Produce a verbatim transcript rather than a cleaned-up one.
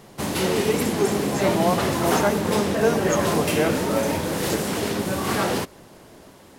Desde dois mil e dezenove, nós já implantamos o projeto